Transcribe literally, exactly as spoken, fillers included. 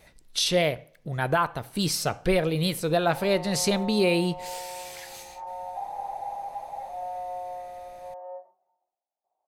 C'è una data fissa per l'inizio della free agency N B A?